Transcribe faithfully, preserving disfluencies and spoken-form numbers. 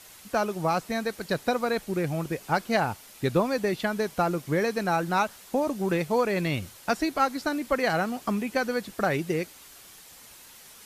ਤਾਲੁਕ ਵਾਸਤਿਆਂ ਦੇ ਪਝੱਤਰ ਵਰੇ ਪੂਰੇ ਹੋਣ ਤੇ ਆਖਿਆ ਕਿ ਦੋਵੇਂ ਦੇਸ਼ਾਂ ਦੇ ਤਾਲੁਕ ਵੇਲੇ ਦੇ ਨਾਲ ਨਾਲ ਹੋਰ ਗੂੜੇ ਹੋ ਰਹੇ ਨੇ। ਅਸੀਂ ਪਾਕਿਸਤਾਨੀ ਪੜਿਆਰਾਂ ਨੂੰ ਅਮਰੀਕਾ ਦੇ ਵਿੱਚ ਪੜ੍ਹਾਈ ਦੇ